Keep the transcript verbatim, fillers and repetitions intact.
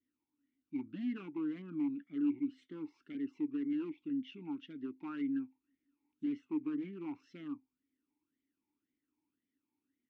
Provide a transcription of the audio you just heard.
Iubirea de oameni a lui Hristos, care se dăruiește în cina cea de taină, este dăruirea sa.